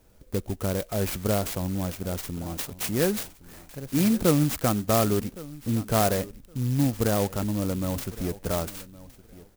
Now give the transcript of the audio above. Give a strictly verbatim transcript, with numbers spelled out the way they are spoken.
pe cu care aș vrea sau nu aș vrea să mă asociez, intră în scandaluri în care nu vreau ca numele meu să fie tras.